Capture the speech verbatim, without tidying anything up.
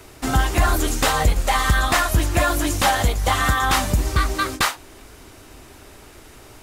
My girls, we shut it down. Girls, we, girls, we shut it down.